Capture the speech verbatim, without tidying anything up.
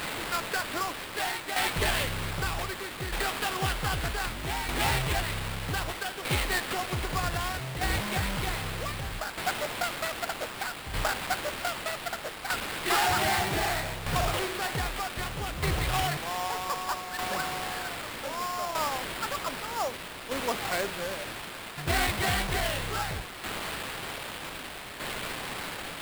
어이구가 다 했네.